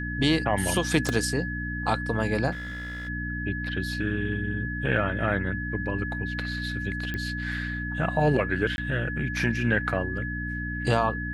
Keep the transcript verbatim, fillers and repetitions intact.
Bir Tamam. su filtresi aklıma gelen. Filtresi e yani aynen bu balık oltası su filtresi. Ya olabilir. Ya, üçüncü ne kaldı? Ya